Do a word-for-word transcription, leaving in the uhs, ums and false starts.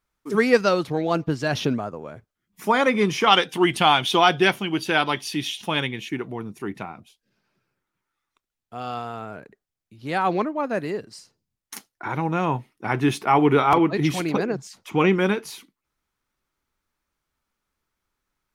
Three of those were one possession, by the way. Flanagan shot it three times, so I definitely would say I'd like to see Flanagan shoot it more than three times. Uh, yeah, I wonder why that is. I don't know. I just, I would, I would. He's twenty minutes. Twenty minutes.